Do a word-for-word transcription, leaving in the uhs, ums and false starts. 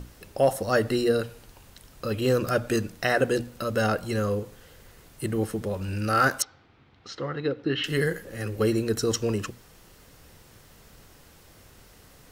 awful idea. Again, I've been adamant about, you know, indoor football not starting up this year and waiting until twenty twenty.